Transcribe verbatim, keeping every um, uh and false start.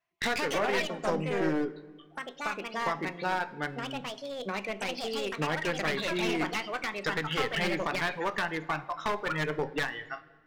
ถ้าเกิดว่าเรียนตรงๆคือความผิดพลาดมันความผิดพลาดมันน้อยเกินไปที่น้อยเกินไปที่น้อยเกินไปที่จะเป็นเหตุให้รีฟันได้เพราะว่าการรีฟันต้องเข้าไปในระบบใหญ่ครับ